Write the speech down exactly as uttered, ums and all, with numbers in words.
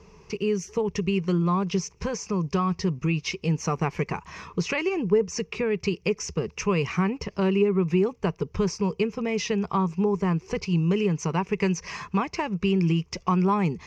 is thought to be the largest personal data breach in South Africa. Australian web security expert Troy Hunt earlier revealed that the personal information of more than thirty million South Africans might have been leaked online.